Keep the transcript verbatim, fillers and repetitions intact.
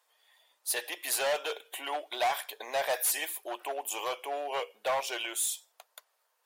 Cet épisode clôt l'arc narratif autour du retour d'Angelus.